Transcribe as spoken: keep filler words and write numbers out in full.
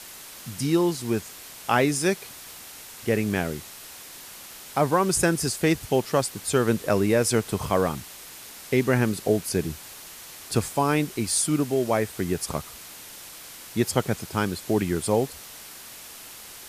deals with Isaac getting married. Avram sends his faithful, trusted servant Eliezer to Haran, Abraham's old city, to find a suitable wife for Yitzchak. Yitzchak at the time is forty years old.